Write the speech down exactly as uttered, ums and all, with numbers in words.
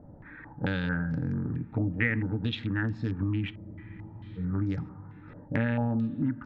uh, com género das finanças, ministro Leão. Uh, e,